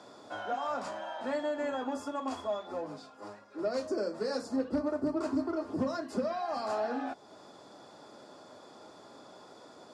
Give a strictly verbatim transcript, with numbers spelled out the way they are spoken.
Ja, nee, nee, nee, da musst du noch mal fragen, glaube ich. Leute, wer ist für Primetime?